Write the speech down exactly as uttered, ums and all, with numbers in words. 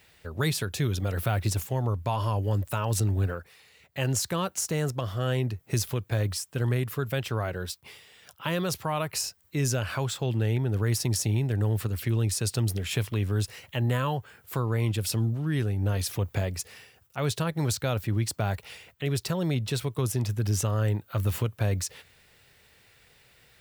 A racer, too, as a matter of fact. He's a former Baja one thousand winner. And Scott stands behind his foot pegs that are made for adventure riders. I M S Products is a household name in the racing scene. They're known for their fueling systems and their shift levers, and now for a range of some really nice foot pegs. I was talking with Scott a few weeks back, and he was telling me just what goes into the design of the foot pegs.